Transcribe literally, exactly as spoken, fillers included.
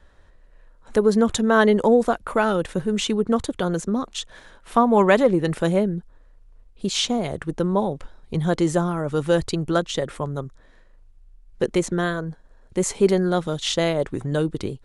There was not a man in all that crowd for whom she would not have done as much, far more readily than for him. He shared with the mob in her desire of averting bloodshed from them. But this man, this hidden lover, shared with nobody,